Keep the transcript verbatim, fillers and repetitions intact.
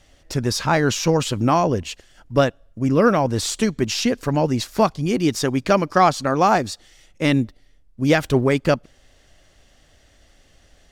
to this higher source of knowledge. But we learn all this stupid shit from all these fucking idiots that we come across in our lives. And we have to wake up